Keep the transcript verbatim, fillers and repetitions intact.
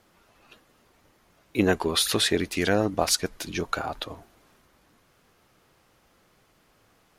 In agosto si ritira dal basket giocato.